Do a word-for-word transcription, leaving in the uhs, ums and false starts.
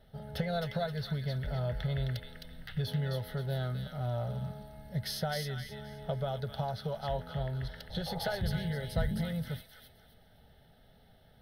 Taking a lot of pride this weekend, uh, painting this mural for them. Um, excited about the possible outcomes. Just excited to be here. It's like painting for